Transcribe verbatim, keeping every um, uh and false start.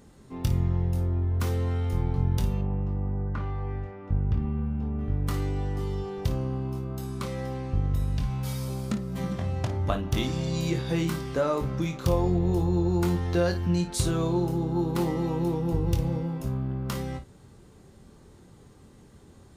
bản đi hay tao bùi khâu đất ni châu